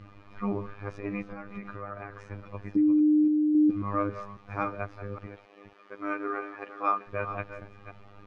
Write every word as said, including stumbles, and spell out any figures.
Who has any particular accent of his own. The morals have asserted the murderer had found that accent.